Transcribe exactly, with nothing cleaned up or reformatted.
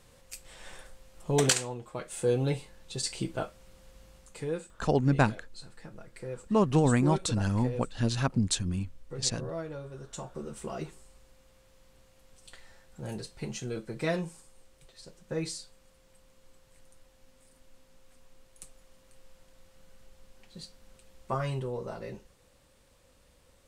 Holding on quite firmly just to keep that curve. Called me back. So I've kept that curve. Lord Loring ought to know curve. what has happened to me, Bring he said. It right over the top of the fly. And then just pinch and loop again, just at the base. Just bind all that in.